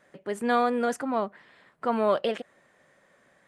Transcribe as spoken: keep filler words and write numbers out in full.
Pues no, no es como, como el